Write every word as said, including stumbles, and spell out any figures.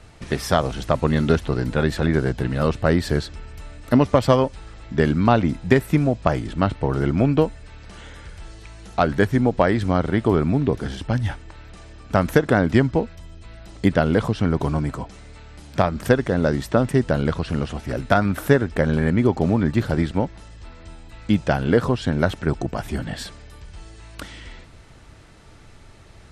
pesado se está poniendo esto de entrar y salir de determinados países, hemos pasado del Mali, décimo país más pobre del mundo, al décimo país más rico del mundo, que es España. Tan cerca en el tiempo y tan lejos en lo económico. Tan cerca en la distancia y tan lejos en lo social. Tan cerca en el enemigo común, el yihadismo, y tan lejos en las preocupaciones.